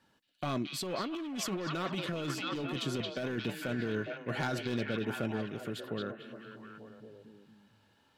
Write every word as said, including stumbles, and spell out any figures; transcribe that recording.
Um, so I'm giving this award not because Jokic is a better defender or has been a better defender over the first quarter.